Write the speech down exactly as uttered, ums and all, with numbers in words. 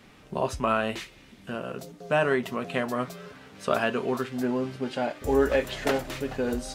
lost my uh, battery to my camera, so I had to order some new ones, which I ordered extra because